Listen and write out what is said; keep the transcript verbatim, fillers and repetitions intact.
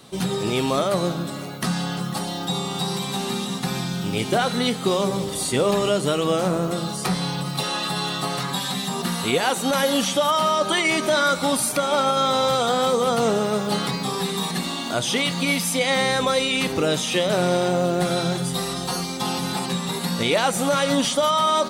Немало, не так легко все разорвать. Я знаю, что ты так устала, ошибки все мои прощать. Я знаю, что